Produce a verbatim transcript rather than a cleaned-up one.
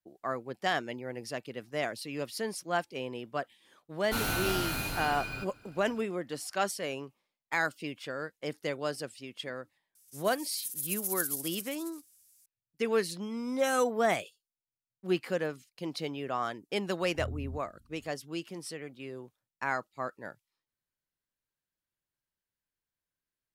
are with them, and you're an executive there. So you have since left A and E. But when we uh, w- when we were discussing our future, if there was a future, once you were leaving, there was no way we could have continued on in the way that we work, because we considered you our partner.